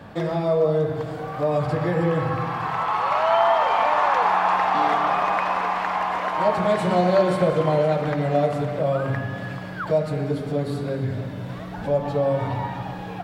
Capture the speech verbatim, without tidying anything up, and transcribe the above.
Highway uh, to get here. Not to mention all the other stuff that might happen in your life that uh, got you to this place today. But uh,